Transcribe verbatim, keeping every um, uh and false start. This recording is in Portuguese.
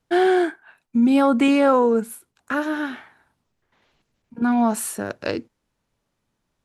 Meu Deus! Ah, nossa.